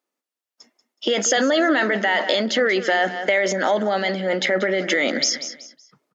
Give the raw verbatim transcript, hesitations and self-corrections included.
He had suddenly remembered that, in Tarifa, there is an old woman who interpreted dreams.